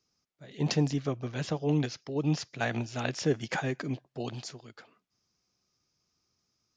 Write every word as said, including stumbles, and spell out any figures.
Bei intensiver Bewässerung des Bodens bleiben Salze wie Kalk im Boden zurück.